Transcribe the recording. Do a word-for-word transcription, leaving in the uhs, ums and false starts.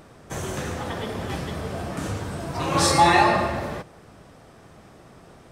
Smile.